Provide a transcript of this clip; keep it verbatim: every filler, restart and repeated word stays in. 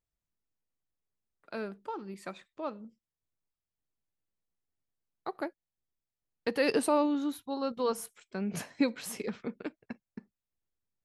Ah, pode, isso acho que pode. Ok. Eu, te- eu só uso cebola doce, portanto, eu percebo.